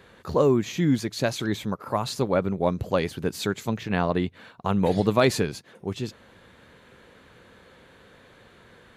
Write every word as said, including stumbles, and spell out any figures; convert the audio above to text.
clothes, shoes, accessories from across the web in one place with its search functionality on mobile devices, which is